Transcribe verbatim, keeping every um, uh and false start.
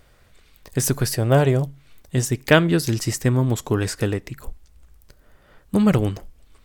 Este cuestionario es de cambios del sistema musculoesquelético. Número uno.